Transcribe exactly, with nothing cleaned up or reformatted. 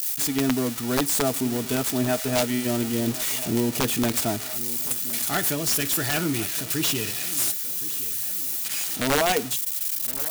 Thanks again, bro. Great stuff. We will definitely have to have you on again, and we will catch you next time. All right, fellas. Thanks for having me. I appreciate it. All right.